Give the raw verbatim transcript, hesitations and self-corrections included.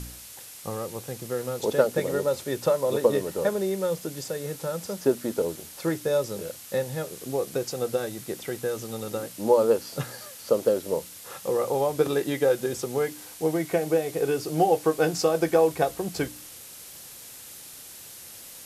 All right, well, thank you very much. Well, Jack, thank, thank you very much for your time. I'll no let you. How many emails did you say you had to answer? Still three thousand. three thousand? Yeah. And how? What? That's in a day? You'd get three thousand in a day? More or less. Sometimes more. All right, well, I better let you go do some work. When we came back, it is more from inside the Gold Cup from two.